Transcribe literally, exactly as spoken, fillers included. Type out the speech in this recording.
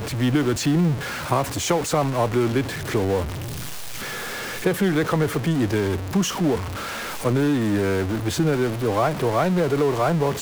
Vi i løbet af timen har haft det sjovt sammen og er blevet lidt klogere. Her for nylig der kom jeg forbi et øh, busskur, og nede i, øh, ved siden af det, det var, regn, det var regnvejr, der lå et regnvort